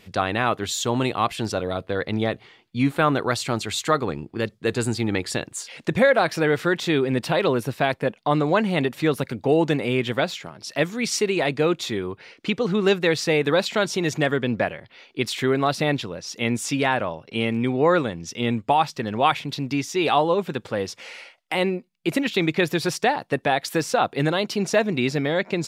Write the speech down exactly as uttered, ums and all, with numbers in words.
dine out. There's so many options that are out there, and yet you found that restaurants are struggling. That that doesn't seem to make sense. The paradox that I refer to in the title is the fact that on the one hand, it feels like a golden age of restaurants. Every city I go to, people who live there say the restaurant scene has never been better. It's true in Los Angeles, in Seattle, in New Orleans, in Boston, in Washington, D C, all over the place. And it's interesting because there's a stat that backs this up. In the nineteen seventies, Americans